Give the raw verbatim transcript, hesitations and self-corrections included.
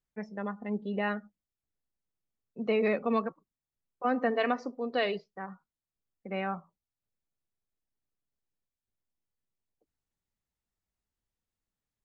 receta más tranquila, de como que puedo entender más su punto de vista, creo.